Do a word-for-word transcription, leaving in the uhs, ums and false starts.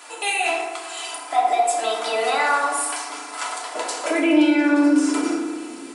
But let's make your nails. Pretty nails.